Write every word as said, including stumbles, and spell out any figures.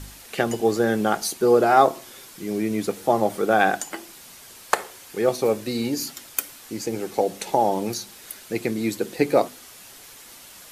chemicals in and not spill it out. You know, we didn't use a funnel for that. We also have these. These things are called tongs. They can be used to pick up